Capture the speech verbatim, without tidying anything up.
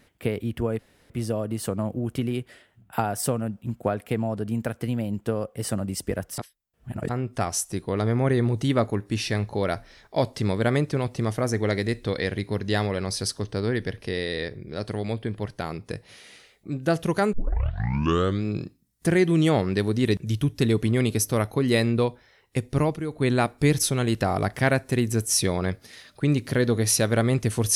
che i tuoi episodi sono utili, uh, sono in qualche modo di intrattenimento e sono di ispirazione. Fantastico, la memoria emotiva colpisce ancora. Ottimo, veramente un'ottima frase quella che hai detto, e ricordiamolo ai nostri ascoltatori perché la trovo molto importante. D'altro canto, um, trade union, devo dire, di tutte le opinioni che sto raccogliendo è proprio quella personalità, la caratterizzazione. Quindi credo che sia veramente forse